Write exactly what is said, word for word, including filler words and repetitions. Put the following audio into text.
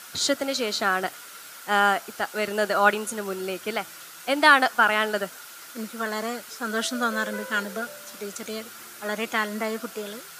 വർഷത്തിന് ശേഷമാണ് വരുന്നത് ഓഡിയൻസിന് മുന്നിലേക്ക് അല്ലേ? എന്താണ് പറയാനുള്ളത്? എനിക്ക് വളരെ സന്തോഷം തോന്നാറുണ്ട് കാണുമ്പോൾ. ചെറിയ ചെറിയ വളരെ ടാലൻ്റായ കുട്ടികൾ